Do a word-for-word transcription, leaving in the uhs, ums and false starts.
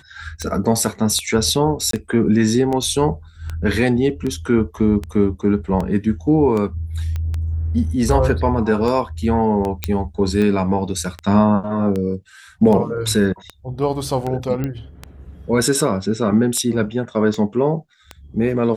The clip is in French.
dans certaines situations, c'est que les émotions régnaient plus que, que, que, que le plan. Et du coup, euh, ils, ils ont Ouais, fait pas mal d'erreurs qui ont, qui ont causé la mort de certains. euh, bon, ouais. c'est, En dehors de sa volonté à lui. ouais, c'est ça, c'est ça. Même s'il a bien travaillé son plan, mais malheureusement,